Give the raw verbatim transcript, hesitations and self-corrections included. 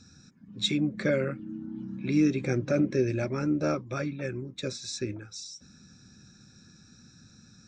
Jim Kerr, líder y cantante de la banda, baila en muchas escenas.